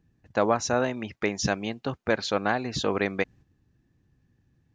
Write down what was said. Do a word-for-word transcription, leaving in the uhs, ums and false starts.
Está basada en mis pensamientos personales sobre envejecer.